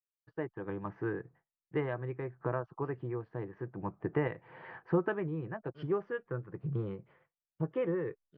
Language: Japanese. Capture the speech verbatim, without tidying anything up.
したいってのがあります。で、アメリカ行くからそこで起業したいですって思ってて、そのためになんか起業するってなった時に、かける